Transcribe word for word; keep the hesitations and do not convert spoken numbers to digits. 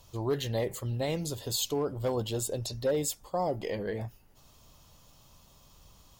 Originate from names of historic villages in today's Prague area.